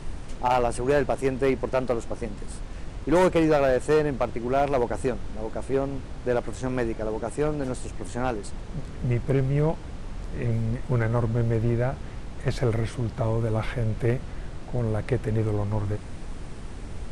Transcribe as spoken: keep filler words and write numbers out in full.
a la seguridad del paciente y por tanto a los pacientes. Y luego he querido agradecer en particular la vocación, la vocación de la profesión médica, la vocación de nuestros profesionales. Mi premio en una enorme medida es el resultado de la gente con la que he tenido el honor de